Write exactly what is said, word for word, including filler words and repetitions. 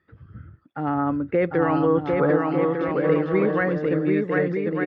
Um, gave their own little, gave their own little, they rearranged, they rearranged,